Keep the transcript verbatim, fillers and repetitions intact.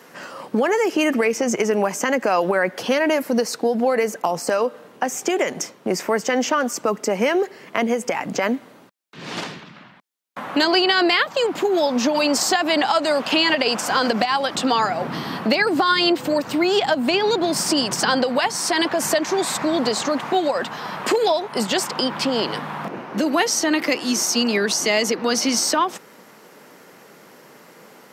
One of the heated races is in West Seneca, where a candidate for the school board is also a student. News four's Jen Shantz spoke to him and his dad. Jen? Nalina, Matthew Poole joins seven other candidates on the ballot tomorrow. They're vying for three available seats on the West Seneca Central School District Board. Poole is just eighteen. The West Seneca East senior says it was his sophomore